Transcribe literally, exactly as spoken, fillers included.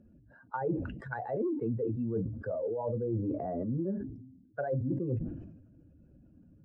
I, I didn't think that he would go all the way to the end, but I do think if